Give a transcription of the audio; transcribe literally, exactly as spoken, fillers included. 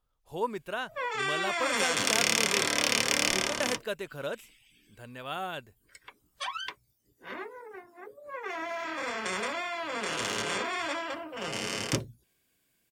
हो मित्रा, मला पण जायचं आहे आतमध्ये. फुकट आहेत का ते खरंच? धन्यवाद.